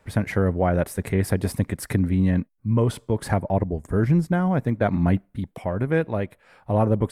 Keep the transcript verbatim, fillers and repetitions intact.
percent sure of why that's the case. I just think it's convenient. Most books have Audible versions now. I think that might be part of it. Like a lot of the books